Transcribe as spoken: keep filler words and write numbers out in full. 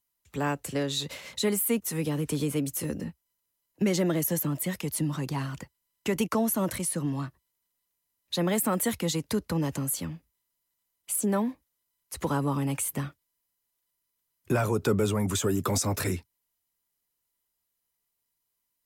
Plate, là, je, je le sais que tu veux garder tes vieilles habitudes. Mais j'aimerais ça sentir que tu me regardes, que t'es concentré sur moi. J'aimerais sentir que j'ai toute ton attention. Sinon, tu pourrais avoir un accident. La route a besoin que vous soyez concentré.